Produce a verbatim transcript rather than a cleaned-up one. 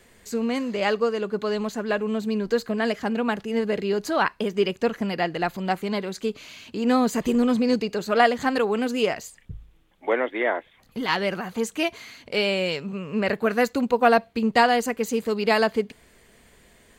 Resumen de algo de lo que podemos hablar unos minutos con Alejandro Martínez Berriochoa, es director general de la Fundación Eroski y nos atiende unos minutitos. Hola Alejandro, buenos días. Buenos días. La verdad es que eh, me recuerda esto un poco a la pintada esa que se hizo viral hace tiempo